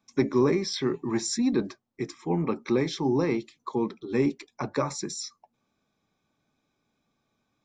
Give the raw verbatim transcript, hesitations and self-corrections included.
As the glacier receded, it formed a glacial lake called Lake Agassiz.